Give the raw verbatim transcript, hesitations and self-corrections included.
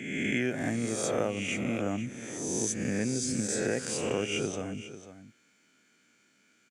Die eingefahrenen werden mindestens sechs Deutsche sein.